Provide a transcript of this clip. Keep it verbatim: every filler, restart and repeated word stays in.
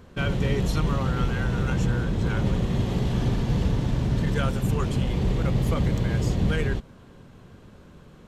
Have a date somewhere around there. I'm not sure exactly. twenty fourteen. What a fucking mess. Later.